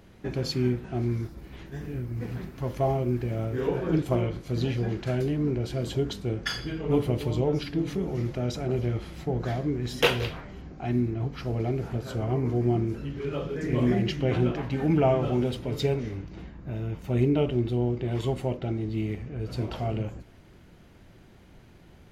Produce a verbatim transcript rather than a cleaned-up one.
dass sie am Verfahren der Unfallversicherung teilnehmen, das heißt höchste Notfallversorgungsstufe, und da ist eine der Vorgaben, ist einen Hubschrauberlandeplatz zu haben, wo man eben entsprechend die Umlagerung des Patienten äh, verhindert und so der sofort dann in die äh, Zentrale